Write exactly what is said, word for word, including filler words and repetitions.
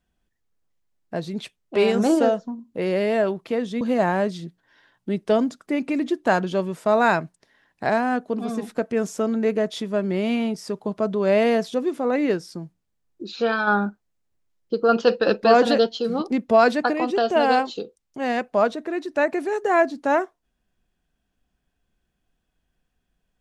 A gente É pensa, mesmo? é, o que a gente reage. No entanto, que tem aquele ditado, já ouviu falar? Ah, quando você Hum, fica pensando negativamente, seu corpo adoece. Já ouviu falar isso? já. Que quando você pe- pensa Pode, negativo, e pode acontece acreditar. negativo. É, pode acreditar que é verdade, tá?